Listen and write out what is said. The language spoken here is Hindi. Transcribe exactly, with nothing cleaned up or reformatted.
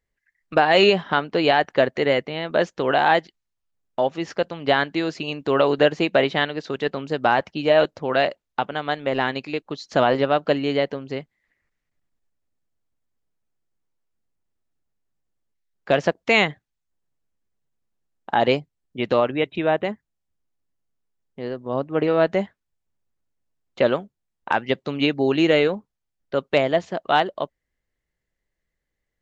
भाई हम तो याद करते रहते हैं, बस थोड़ा आज ऑफिस का तुम जानती हो सीन, थोड़ा उधर से ही परेशान होकर सोचा तुमसे बात की जाए और थोड़ा अपना मन बहलाने के लिए कुछ सवाल जवाब कर लिए जाए तुमसे। कर सकते हैं। अरे ये तो और भी अच्छी बात है। ये तो बहुत बढ़िया बात है। चलो, अब जब तुम ये बोल ही रहे हो तो पहला सवाल और